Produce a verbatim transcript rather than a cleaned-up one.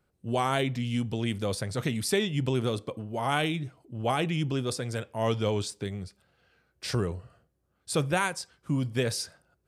Why do you believe those things? Okay, you say that you believe those, but why, why do you believe those things, and are those things true? So that's who this